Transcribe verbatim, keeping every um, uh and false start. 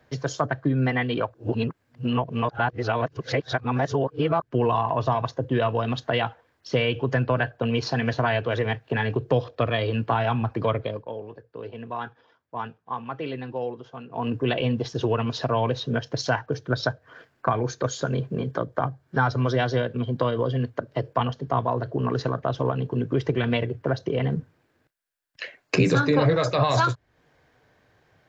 sata kymmenen joku no, notaattisallettu seitsemän suurkiva pulaa osaavasta työvoimasta ja se ei, kuten todettu, missään nimessä rajatu esimerkkinä niin kuin tohtoreihin tai ammattikorkeakoulutettuihin, vaan, vaan ammatillinen koulutus on, on kyllä entistä suuremmassa roolissa myös tässä sähköistyvässä kalustossa. Niin, niin tota, nämä on sellaisia asioita, mihin toivoisin, että, että panostetaan valtakunnallisella tasolla niin kuin nykyistä kyllä merkittävästi enemmän. Kiitos Tiina hyvästä haasteesta.